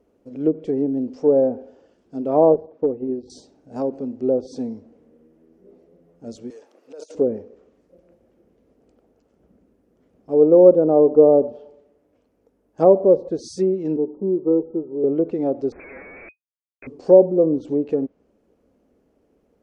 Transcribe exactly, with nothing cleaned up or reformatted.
look to him in prayer and ask for his help and blessing as we let's pray. Our Lord and our God, help us to see in the two verses we are looking at this the problems we can